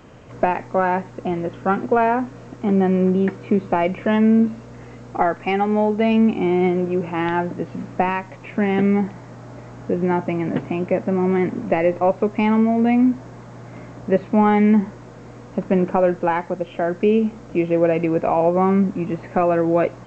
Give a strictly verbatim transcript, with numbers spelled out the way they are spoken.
back glass and this front glass, and then these two side trims are panel molding, and you have this back trim. There's nothing in the tank at the moment. That is also panel molding. This one has been colored black with a Sharpie. It's usually what I do with all of them. You just color what